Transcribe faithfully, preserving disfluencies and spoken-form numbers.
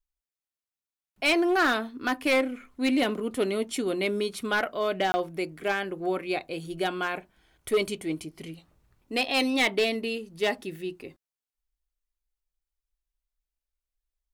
En ng'a ma Ker William Ruto ne ochiwo ne mich mar Order of the Grand Warrior e higa mar twenty twenty-three? Ne en nyadendi Jackie Vike.